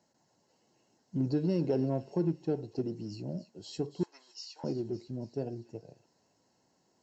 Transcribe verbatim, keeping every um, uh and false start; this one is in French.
Il devient également producteur de télévision, surtout d'émissions et de documentaires littéraires.